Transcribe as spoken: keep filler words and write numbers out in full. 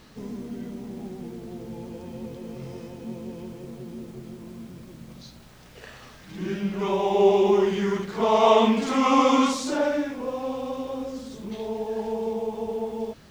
Didn't know you'd come to save us, Lord.